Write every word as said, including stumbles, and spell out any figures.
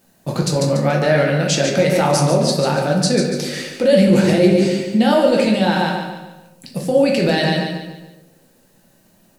Poker tournament right there in a nutshell. You pay a thousand dollars for that event too. But anyway, now we're looking at a four-week event